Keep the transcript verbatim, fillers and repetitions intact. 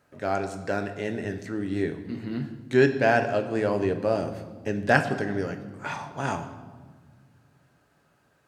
God has done in and through you. Mm-hmm. Good, bad, ugly, all the above. And that's what they're going to be like, oh, wow.